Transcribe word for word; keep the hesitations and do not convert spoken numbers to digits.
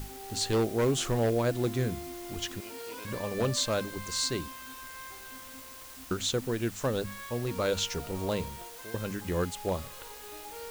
This hill rose from a wide lagoon, which communicated on one side with the sea, separated from it only by a strip of land, four hundred yards wide.